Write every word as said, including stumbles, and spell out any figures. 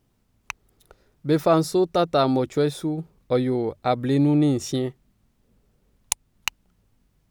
Befan so tata mo coy su oyo a ble nuni sian.